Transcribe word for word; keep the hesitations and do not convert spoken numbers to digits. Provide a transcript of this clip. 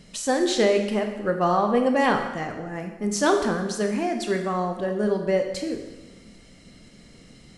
Sunshade kept revolving about that way, and sometimes their heads revolved a little bit too.